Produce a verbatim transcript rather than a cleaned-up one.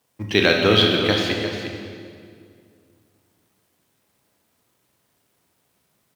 Goûter la dose de café.